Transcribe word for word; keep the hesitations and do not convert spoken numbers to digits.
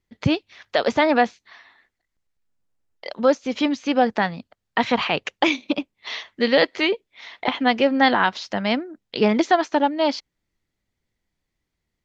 شفتي؟ طب استني بس. بصي، في مصيبة تانية. آخر حاجة. دلوقتي احنا جبنا العفش تمام، يعني لسه ما استلمناش.